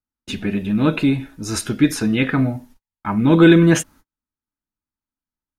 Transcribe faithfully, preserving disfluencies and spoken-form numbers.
Теперь одинокий, заступиться некому, а много ли мне